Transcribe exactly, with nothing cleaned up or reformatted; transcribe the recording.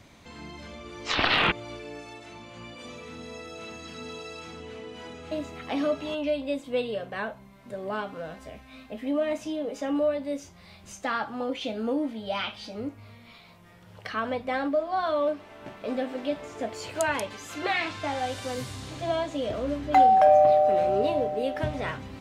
I hope you enjoyed this video about the lava monster. If you want to see some more of this stop motion movie action, comment down below. And don't forget to subscribe, smash that like button, so you can see all the videos when a new video comes out.